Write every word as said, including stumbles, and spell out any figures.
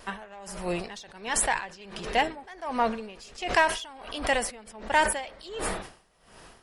na rozwój naszego miasta, a dzięki temu będą mogli mieć ciekawszą, interesującą pracę i